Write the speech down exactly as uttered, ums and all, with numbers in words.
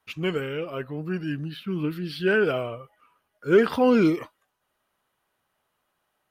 Schneider a conduit des missions officielles à l'étranger.